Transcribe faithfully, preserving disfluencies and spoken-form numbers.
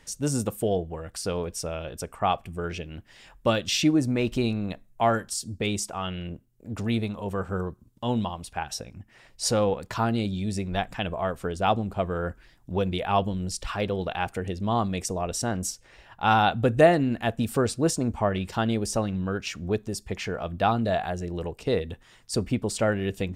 This is the full work, so it's a, it's a cropped version. But she was making arts based on grieving over her own mom's passing. So Kanye using that kind of art for his album cover when the album's titled after his mom makes a lot of sense. Uh, but then at the first listening party, Kanye was selling merch with this picture of Donda as a little kid. So people started to think